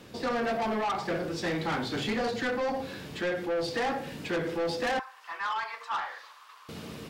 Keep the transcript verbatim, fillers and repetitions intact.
Still end up on the rock step at the same time. So she does triple, trip, full step, trip, full step, and now I get tired.